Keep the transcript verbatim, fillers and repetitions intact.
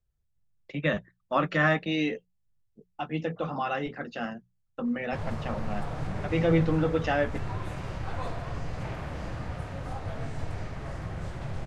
ठीक है। और क्या है कि अभी तक तो हमारा ही खर्चा है, तो मेरा खर्चा हो रहा है। कभी कभी तुम लोग को चाय